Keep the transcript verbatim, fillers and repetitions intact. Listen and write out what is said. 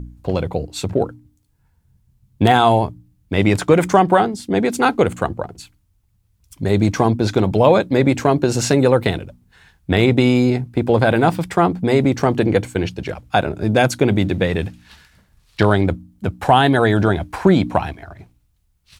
political support. Now, maybe it's good if Trump runs. Maybe it's not good if Trump runs. Maybe Trump is going to blow it. Maybe Trump is a singular candidate. Maybe people have had enough of Trump. Maybe Trump didn't get to finish the job. I don't know. That's going to be debated during the, the primary or during a pre-primary.